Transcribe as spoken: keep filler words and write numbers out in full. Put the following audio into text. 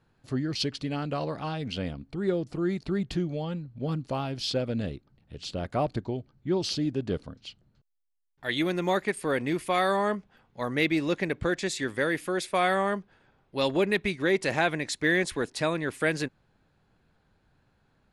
for your sixty-nine dollar eye exam. three oh three, three two one, one five seven eight. At Stack Optical, you'll see the difference. Are you in the market for a new firearm, or maybe looking to purchase your very first firearm? Well, wouldn't it be great to have an experience worth telling your friends and